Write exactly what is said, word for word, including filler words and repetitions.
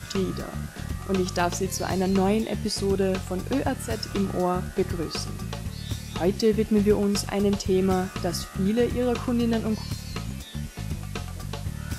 wieder und ich darf Sie zu einer neuen Episode von Ö A Z im Ohr begrüßen. Heute widmen wir uns einem Thema, das viele Ihrer Kundinnen und